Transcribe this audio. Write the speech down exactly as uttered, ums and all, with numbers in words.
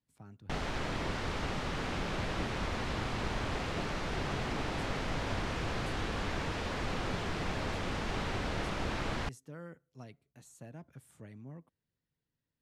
fun to have. Is there like a setup, a framework